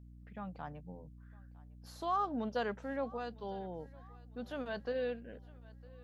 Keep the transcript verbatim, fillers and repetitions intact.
필요한 게 아니고 수학 문제를 풀려고 해도 요즘 애들